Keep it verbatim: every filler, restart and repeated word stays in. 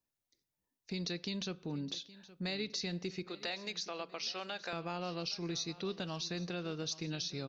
Fins a quinze punts: mèrits cientificotècnics de la persona que avala la sol·licitud en el centre de destinació.